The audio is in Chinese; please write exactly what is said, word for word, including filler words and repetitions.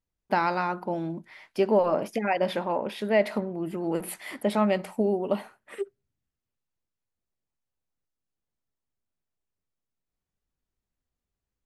达拉宫，结果下来的时候实在撑不住，在上面吐了。